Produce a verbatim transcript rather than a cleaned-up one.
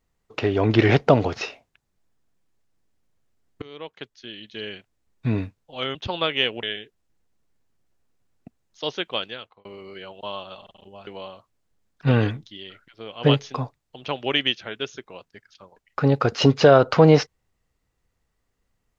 이렇게 연기를 했던 거지. 그렇겠지. 이제 음, 엄청나게 오래 썼을 거 아니야. 그 영화와 그런 음, 연기에. 그래서 아마 진, 그러니까, 엄청 몰입이 잘 됐을 것 같아. 그 상황이. 그러니까 진짜 토니